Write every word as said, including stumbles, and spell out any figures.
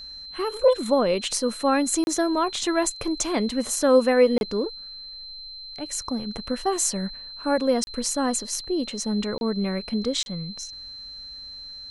Have we voyaged so far and seen so much to rest content with so very little?" exclaimed the professor, hardly as precise of speech as under ordinary conditions.